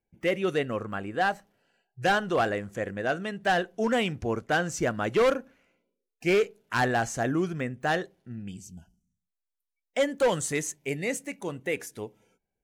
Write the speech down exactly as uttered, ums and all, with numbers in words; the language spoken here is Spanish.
criterio de normalidad, dando a la enfermedad mental una importancia mayor que a la salud mental misma. Entonces, en este contexto,